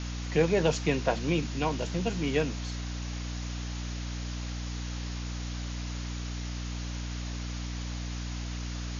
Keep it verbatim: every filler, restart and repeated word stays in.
Creo que doscientos mil, no, doscientos millones.